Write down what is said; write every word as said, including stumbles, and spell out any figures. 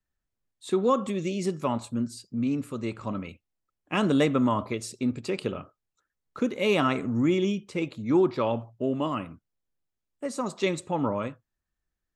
So what do these advancements mean for the economy and the labor markets in particular? Could A I really take your job or mine? Let's ask James Pomeroy,